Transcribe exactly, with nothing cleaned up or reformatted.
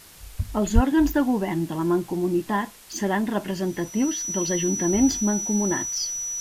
Els òrgans de govern de la Mancomunitat seran representatius dels ajuntaments mancomunats.